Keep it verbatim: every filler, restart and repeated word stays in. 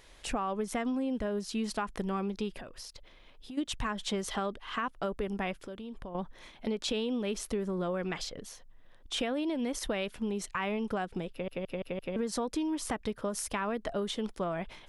trawl resembling those used off the Normandy coast. Huge pouches held half open by a floating pole and a chain laced through the lower meshes. Trailing in this way from these iron glove makers, the resulting receptacles scoured the ocean floor